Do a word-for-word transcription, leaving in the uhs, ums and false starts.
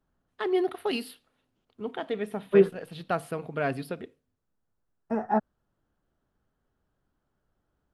A minha nunca foi isso. Nunca teve essa Pois festa, essa agitação com o Brasil, sabia? é,